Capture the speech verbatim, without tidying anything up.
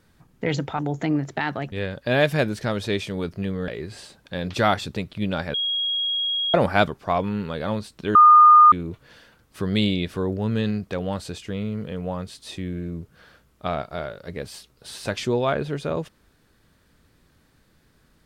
there's a possible thing that's bad. Like yeah, and I've had this conversation with numerous, and Josh, I think you and I had. I don't have a problem. Like I don't. There's for me, for a woman that wants to stream and wants to, uh, uh, I guess, sexualize herself.